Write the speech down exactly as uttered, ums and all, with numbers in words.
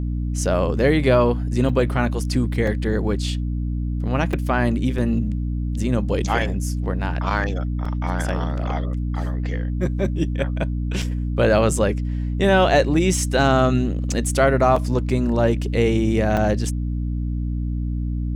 So there you go, Xenoblade Chronicles two character, which from what I could find, even Xenoblade fans I, were not I, I, excited I, about. I, don't, I don't care. Yeah. But I was like, you know, at least um, it started off looking like a uh, just